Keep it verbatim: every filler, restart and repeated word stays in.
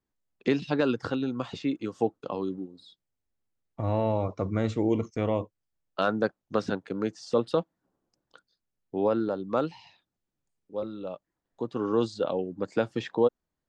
ايه الحاجة اللي تخلي المحشي يفك او يبوظ؟ اه طب ماشي، وقول اختيارات. عندك مثلا كمية الصلصة، ولا الملح، ولا كتر الرز او ما تلفش كويس،